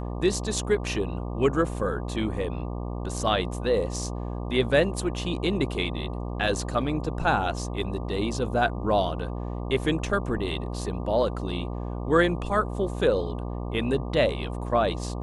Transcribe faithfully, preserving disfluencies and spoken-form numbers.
this description would refer to him. Besides this, the events which he indicated as coming to pass in the days of that rod, if interpreted symbolically, were in part fulfilled in the day of Christ.